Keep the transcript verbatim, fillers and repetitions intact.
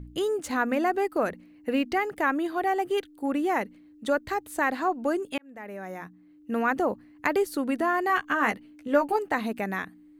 ᱤᱧ ᱡᱷᱟᱢᱮᱞᱟ ᱵᱮᱜᱚᱨ ᱨᱤᱴᱟᱨᱱ ᱠᱟᱹᱢᱤ ᱦᱚᱨᱟ ᱞᱟᱹᱜᱤᱫ ᱠᱩᱨᱤᱭᱟᱨ ᱡᱚᱛᱷᱟᱛ ᱥᱟᱨᱦᱟᱣ ᱵᱟᱹᱧ ᱮᱢ ᱫᱟᱲᱮᱣᱟᱭᱟ ᱾ ᱱᱚᱶᱟ ᱫᱚ ᱟᱹᱰᱤ ᱥᱩᱵᱤᱫᱷᱟ ᱟᱱᱟᱜ ᱟᱨ ᱞᱚᱜᱚᱱ ᱛᱟᱦᱮᱸ ᱠᱟᱱᱟ ᱾